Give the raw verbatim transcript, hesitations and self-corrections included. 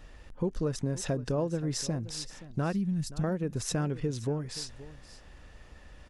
Hopelessness had dulled every sense, not even a start at the sound of his voice.